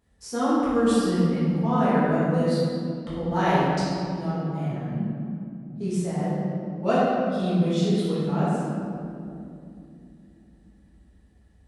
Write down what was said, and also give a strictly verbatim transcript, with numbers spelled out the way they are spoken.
Some person inquired of this polite young man. He said, "What he wishes with us?"